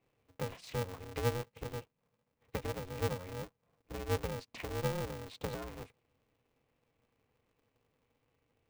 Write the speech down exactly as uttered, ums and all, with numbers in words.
Bless you, my dear Kitty. If it was you, Anna, maybe these tender words deserve